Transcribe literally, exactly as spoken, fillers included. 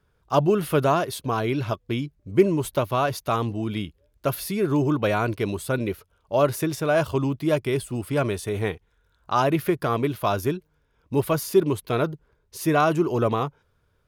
ابوالفداء اسماعیل حقی بن Mustafa استانبولی تفسیر روح البیان کے مصنف اور سلسلہ خلوتیہ کے صوفیا میں سے ہیں عارف کامل فاضل، مفسر مستند، سراج العلماء.